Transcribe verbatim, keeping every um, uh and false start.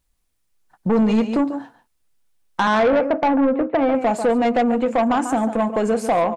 bonito. Aí você perde muito tempo, a sua mente é muita informação para uma coisa só.